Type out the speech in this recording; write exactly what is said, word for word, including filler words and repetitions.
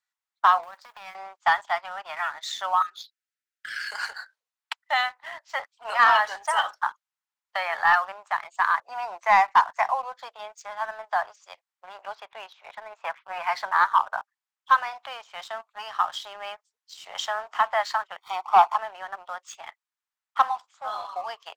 法国这边讲起来就有点让人失望。是，你看是这样的。对，来我跟你讲一下啊，因为你在法在欧洲这边，其实他们的一些福利，尤其对学生的一些福利还是蛮好的。他们对学生福利好，是因为学生他在上学这一块，他们没有那么多钱，他们父母不会给